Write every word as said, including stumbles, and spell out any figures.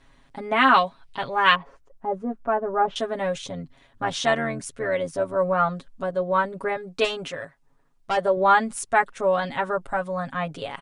And now, at last, as if by the rush of an ocean, my shuddering spirit is overwhelmed by the one grim danger, by the one spectral and ever-prevalent idea.